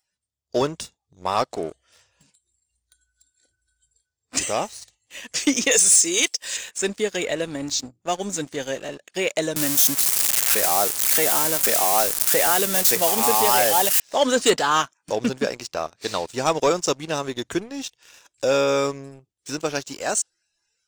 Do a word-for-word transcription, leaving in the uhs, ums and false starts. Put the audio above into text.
und Marco. Du darfst? Wie ihr seht, sind wir reelle Menschen. Warum sind wir reelle, reelle Menschen? Real. Reale. Real. Reale Menschen. Real. Warum sind wir reale? Warum sind wir da? Warum sind wir eigentlich da? Genau. Wir haben Roy und Sabine haben wir gekündigt. Ähm, wir sind wahrscheinlich die ersten